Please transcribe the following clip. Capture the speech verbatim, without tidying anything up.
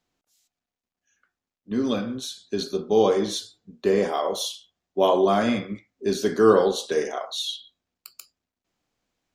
Newlands is the boys' day house while Laing is the girls' day house.